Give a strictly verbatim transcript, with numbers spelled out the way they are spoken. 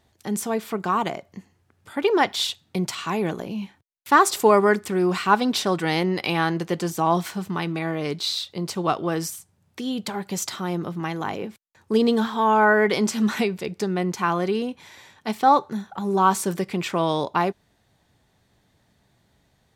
and so I forgot it pretty much entirely. Fast forward through having children and the dissolve of my marriage into what was the darkest time of my life. Leaning hard into my victim mentality, I felt a loss of the control I